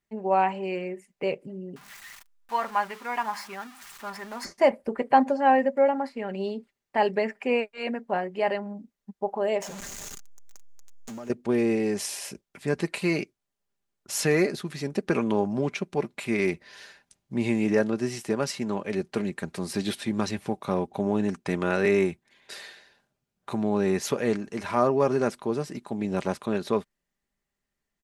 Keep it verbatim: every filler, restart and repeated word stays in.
lenguajes, de mm, formas de programación. Entonces, no sé, tú qué tanto sabes de programación y tal vez que me puedas guiar en un, un poco de eso. Vale, pues fíjate que sé suficiente, pero no mucho porque mi ingeniería no es de sistemas, sino electrónica. Entonces yo estoy más enfocado como en el tema de, como de so- el, el hardware de las cosas y combinarlas con el software.